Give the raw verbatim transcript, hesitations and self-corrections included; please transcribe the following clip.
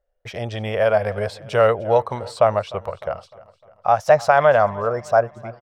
engineer at A W S. Joe, welcome so much to the podcast. Uh, thanks, Simon. I'm really excited to be here.